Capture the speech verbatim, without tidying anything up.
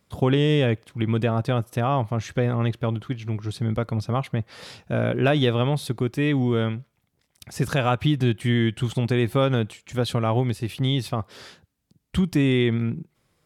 troller avec tous les modérateurs, et cetera. Enfin, je suis pas un expert de Twitch, donc je sais même pas comment ça marche, mais euh, là, il y a vraiment ce côté où euh, c'est très rapide, tu ouvres ton téléphone, tu, tu vas sur la room et c'est fini. Enfin, tout est